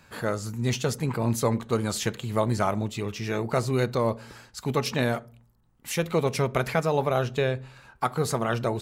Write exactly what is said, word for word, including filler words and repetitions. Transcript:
s nešťastným koncom, ktorý nás všetkých veľmi zarmutil. Čiže ukazuje to skutočne všetko to, čo predchádzalo vražde, ako sa vražda